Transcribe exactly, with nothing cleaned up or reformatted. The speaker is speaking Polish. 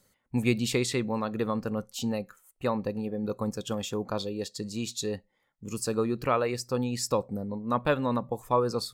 Mówię dzisiejszej, bo nagrywam ten odcinek w piątek, nie wiem do końca, czy on się ukaże jeszcze dziś, czy wrzucę go jutro, ale jest to nieistotne. No, na pewno na pochwały zasługuje